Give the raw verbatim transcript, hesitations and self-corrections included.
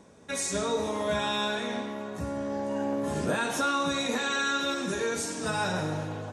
So right, that's all we have in this life.